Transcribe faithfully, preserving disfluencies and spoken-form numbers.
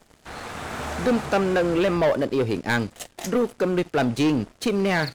đâm tâm nâng lên mộ nận yêu hình ăn ru cầm đi làm jing chim nè